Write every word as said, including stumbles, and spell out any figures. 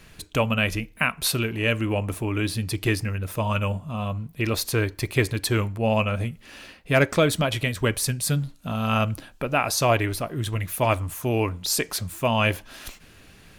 dominating absolutely everyone before losing to Kisner in the final. Um, he lost to, to Kisner two and one. I think he had a close match against Webb Simpson, um, but that aside, he was like he was winning five and four and six and five.